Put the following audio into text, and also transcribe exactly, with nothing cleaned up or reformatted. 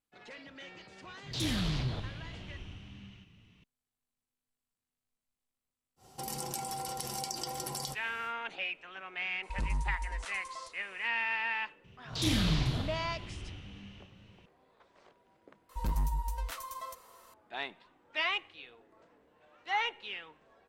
Can you make it twice? I like it. Don't hate the little man because he's packing a six-shooter. Next. Thanks. Thank you. Thank you.